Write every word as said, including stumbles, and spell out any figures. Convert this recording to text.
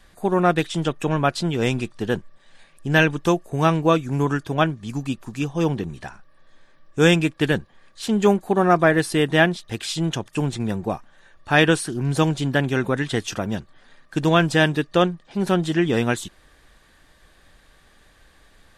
코로나 백신 접종을 마친 여행객들은 이날부터 공항과 육로를 통한 미국 입국이 허용됩니다. 여행객들은 신종 코로나 바이러스에 대한 백신 접종 증명과 바이러스 음성 진단 결과를 제출하면 그동안 제한됐던 행선지를 여행할 수 있습니다.